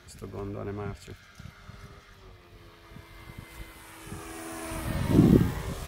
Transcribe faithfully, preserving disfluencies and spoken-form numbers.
Sto gondone Marcio.